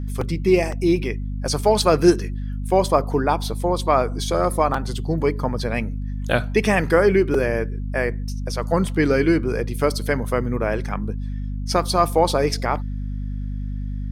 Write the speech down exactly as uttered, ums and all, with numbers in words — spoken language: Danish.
Fordi det er ikke, altså forsvaret ved det. Forsvaret kollapser, forsvaret sørger for, at Antetokounmpo ikke kommer til ringen. Ja. Det kan han gøre i løbet af, af altså grundspillet i løbet af de første femogfyrre minutter af alle kampe. Så, så er forsvaret ikke skarpt.